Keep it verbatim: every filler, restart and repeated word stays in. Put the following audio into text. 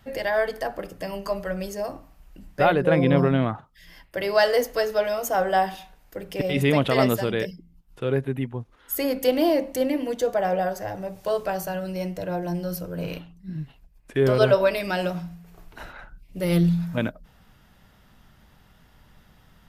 retirar ahorita porque tengo un compromiso, Dale, tranqui, no hay pero, problema. pero igual después volvemos a hablar porque Sí, está seguimos charlando sobre, interesante. sobre este tipo. Sí, tiene, tiene mucho para hablar, o sea, me puedo pasar un día entero hablando sobre Sí, es todo lo verdad. bueno y malo de él. Bueno,